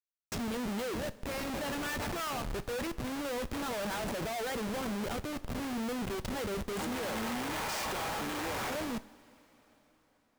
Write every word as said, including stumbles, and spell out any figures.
The thirty-three-year-old powerhouse has already won the other three major titles this year.